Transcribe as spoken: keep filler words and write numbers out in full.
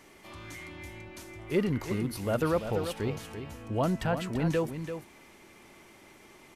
It includes leather upholstery, one-touch window,